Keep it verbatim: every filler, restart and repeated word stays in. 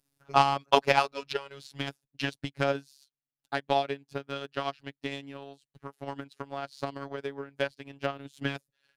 Um, okay, I'll go Jonnu Smith just because I bought into the Josh McDaniels performance from last summer where they were investing in Jonnu Smith.